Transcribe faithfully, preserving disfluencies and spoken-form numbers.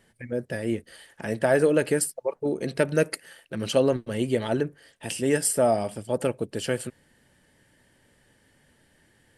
ما انت هي يعني انت عايز اقول لك يا اسطى برضه انت ابنك لما ان شاء الله لما هيجي يا معلم هتلاقيه يا اسطى في فتره كنت شايف